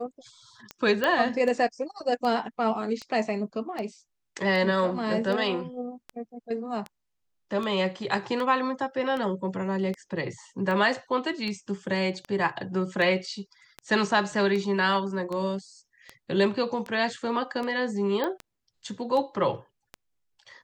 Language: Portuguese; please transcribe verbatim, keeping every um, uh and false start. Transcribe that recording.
Pois Eu é. fiquei decepcionada com a, com a AliExpress, aí nunca mais. É, Nunca não, eu mais também. eu eu tenho coisa lá. Também, aqui, aqui não vale muito a pena não comprar no AliExpress. Ainda mais por conta disso, do frete, pira- do frete. Você não sabe se é original os negócios. Eu lembro que eu comprei, acho que foi uma câmerazinha, tipo GoPro.